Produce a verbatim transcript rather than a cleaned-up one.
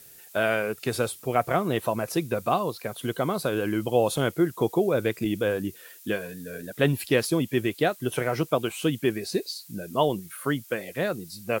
Euh, que ça, pour apprendre l'informatique de base, quand tu le commences à le brasser un peu, le coco avec les, les, le, le, la planification I P v quatre, là, tu rajoutes par-dessus ça I P v six, le monde, il freak ben raide, il dit